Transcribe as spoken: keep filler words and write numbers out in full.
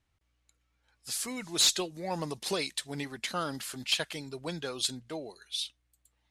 The food was still warm on the plate when he returned from checking the windows and doors.